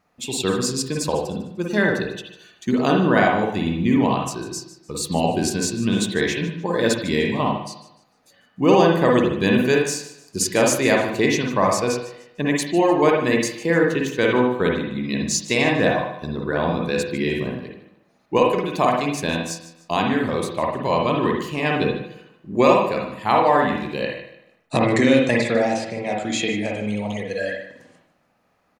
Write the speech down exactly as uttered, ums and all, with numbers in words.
services consultant with Heritage to unravel the nuances of small business administration or S B A loans. We'll uncover the benefits, discuss the application process, and explore what makes Heritage Federal Credit Union stand out in the realm of S B A lending. Welcome to Talking Sense. I'm your host, Doctor Bob Underwood. Camden, welcome. How are you today? I'm good. Thanks for asking. I appreciate you having me on here today.